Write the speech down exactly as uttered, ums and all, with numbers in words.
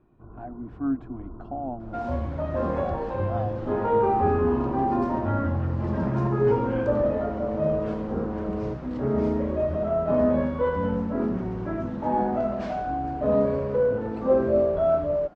I refer to a call.